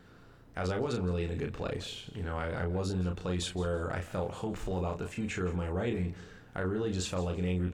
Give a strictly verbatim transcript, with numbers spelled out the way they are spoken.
as I wasn't really in a good place. You know, I, I wasn't in a place where I felt hopeful about the future of my writing. I really just felt like an angry